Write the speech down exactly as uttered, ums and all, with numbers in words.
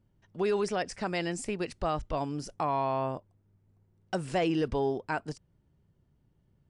We always like to come in and see which bath bombs are available at the